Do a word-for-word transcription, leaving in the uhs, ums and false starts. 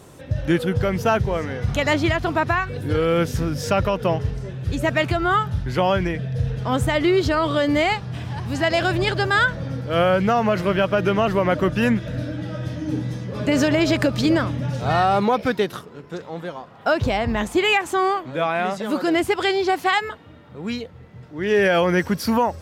Des trucs comme ça quoi mais... Quel âge il a ton papa? Euh, cinquante ans. Il s'appelle comment? Jean-René. On salue Jean-René. Vous allez revenir demain? Euh, non, moi je reviens pas demain, je vois ma copine. Désolé, j'ai copine. Euh, moi peut-être, on verra. Ok, merci les garçons. De rien. Vous connaissez Brénig F M? Oui. Oui, on écoute souvent.